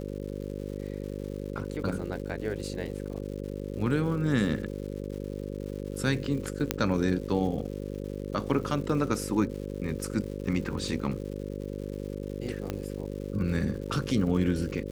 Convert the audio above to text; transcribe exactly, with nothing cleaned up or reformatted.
清香さんなんか料理しないんですか？俺はね、最近作ったので言うと、あ、これ簡単だからすごいね、作ってみてほしいかも。え、なんですか？あのね、牡蠣のオイル漬け。